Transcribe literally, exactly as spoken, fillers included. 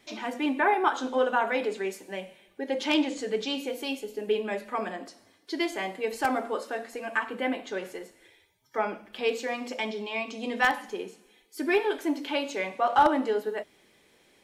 has been very much on all of our radars recently, with the changes to the G C S E system being most prominent. To this end, we have some reports focusing on academic choices, from catering to engineering to universities. Sabrina looks into catering, while Owen deals with it.